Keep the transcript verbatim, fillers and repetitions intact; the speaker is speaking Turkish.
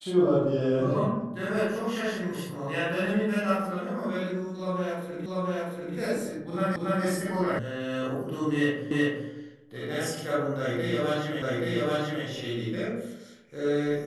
Açıyorlar diye yani. Onu, evet çok şaşırmıştım onu. Yani dönemi ben de hatırlamıyorum ama böyle bir uygulama yaptı, bir uygulama yaptı. Bir de buna, buna destek olarak e, okuduğu bir, bir de ders kitabındaydı, yabancı yabancı menşeliydi. E,